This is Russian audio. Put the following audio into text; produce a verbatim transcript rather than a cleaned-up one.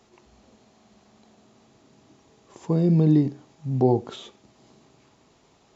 фэмили бокс